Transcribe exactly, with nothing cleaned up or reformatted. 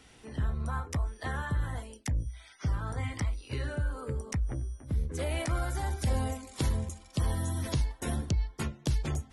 I'm up all night, howling at you. Tables are turned.